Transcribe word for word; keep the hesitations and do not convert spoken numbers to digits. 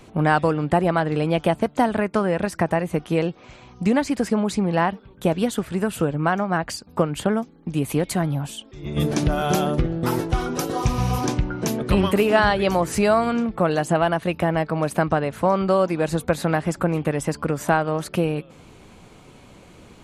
una voluntaria madrileña que acepta el reto de rescatar a Ezequiel de una situación muy similar que había sufrido su hermano Max con solo dieciocho años. Intriga y emoción, con la sabana africana como estampa de fondo, diversos personajes con intereses cruzados que